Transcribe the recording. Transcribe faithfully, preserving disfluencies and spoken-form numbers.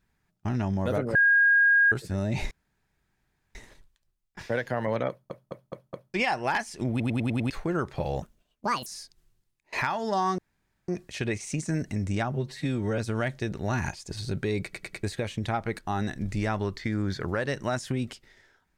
I don't know more Nothing about personally. Credit Karma, what up? up, up, up, up. So yeah, last we, we, we, we Twitter poll was how long should a season in Diablo two Resurrected last? This was a big discussion topic on Diablo two's Reddit last week.